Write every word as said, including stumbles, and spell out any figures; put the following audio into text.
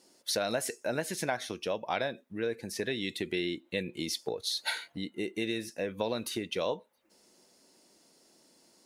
So unless unless it's an actual job, I don't really consider you to be in esports. It, it is a volunteer job.